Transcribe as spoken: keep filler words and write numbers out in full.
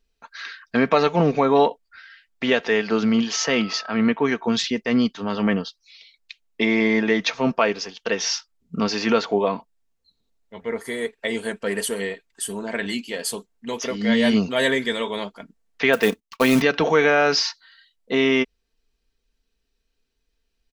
A mí me pasa con un juego, píllate, del dos mil seis. A mí me cogió con siete añitos más o menos. Eh, el Age of Empires, el tres. No sé si lo has jugado. No, pero es que ellos en país eso es, eso es una reliquia, eso no creo que haya, Sí. no haya alguien que no lo conozca. Fíjate, hoy en día tú juegas